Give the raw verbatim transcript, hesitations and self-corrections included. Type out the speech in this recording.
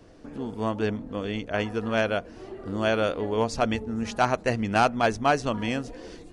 Ainda não era, não era, o orçamento não estava terminado, mas mais ou menos